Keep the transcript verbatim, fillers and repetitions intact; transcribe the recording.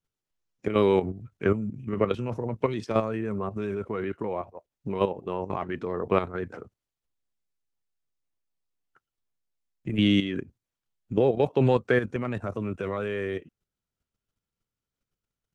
Pero es un- me parece una forma actualizada y demás de, de poder ir probando nuevos, nuevos ámbitos de lo plan y tal. Y vos, vos cómo te, te manejas con el tema de